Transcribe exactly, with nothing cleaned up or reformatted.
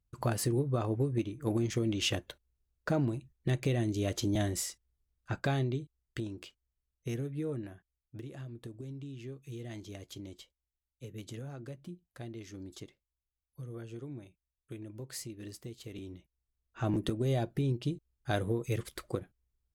bikwasirwe obubaho bubiri obw'enshondo ishatu, kamwe n'ak'erangi ya kinyaansi akandi pink. Rero byona biri aha mutwe gw'endiijo ey'erangi ya kinekye ebegireho ahagati kandi ejumikire. Orubaju rumwe rwine bokisi ibiri ziteekyeriine, aha mutwe gwe ya pinki hariho erikutukura.